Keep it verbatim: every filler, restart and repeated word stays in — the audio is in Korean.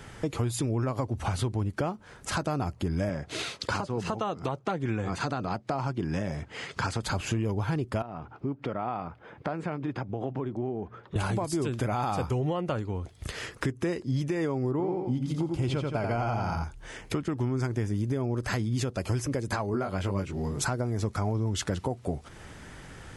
결승 올라가고 봐서 보니까 사다 놨길래 가서 사, 사다 뭐, 놨다길래 아, 사다 놨다 하길래 가서 잡수려고 하니까 없더라. 딴 사람들이 다 먹어버리고 야, 초밥이 진짜, 없더라. 진짜 너무한다 이거. 그때 이 대 영으로 이기고, 이기고 계셨다가 쫄쫄 굶은 상태에서 이 대 영으로 다 이기셨다. 결승까지 다 올라가셔가지고 사 강에서 강호동 씨까지 꺾고